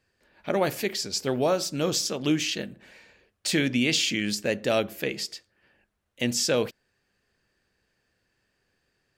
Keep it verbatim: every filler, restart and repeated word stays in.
How do I fix this? There was no solution to the issues that Doug faced. And so